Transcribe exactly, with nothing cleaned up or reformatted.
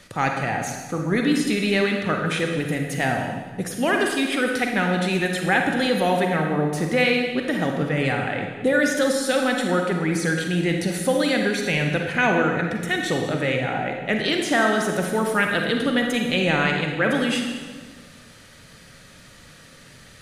podcast from Ruby Studio in partnership with Intel. Explore the future of technology that's rapidly evolving our world today with the help of A I. There is still so much work and research needed to fully understand the power and potential of A I, and Intel is at the forefront of implementing A I in revolution